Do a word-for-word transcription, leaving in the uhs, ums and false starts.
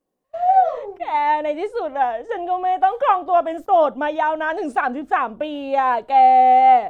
แกในที่สุดอ่ะฉันก็ไม่ต้องครองตัวเป็นโสดมายาวนานถึงสามสิบสามปีอ่ะแก